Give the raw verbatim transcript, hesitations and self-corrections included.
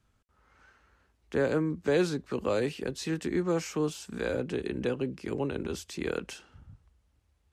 Der im Basic-Bereich erzielte Überschuss werde in der Region investiert.